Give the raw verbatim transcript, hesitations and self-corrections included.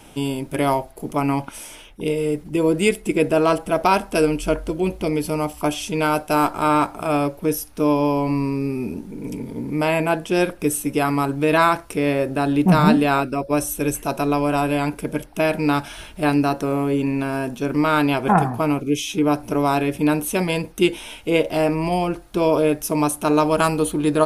mi preoccupano. E devo dirti che dall'altra parte ad un certo punto mi sono affascinata a, eh, questo mm, manager che si chiama Alverà, che Mhm. dall'Italia, dopo essere stata a lavorare anche per Terna, è andato in eh, Germania perché Ah, qua non riusciva a trovare finanziamenti e è molto, eh, insomma, sta lavorando sull'idrogeno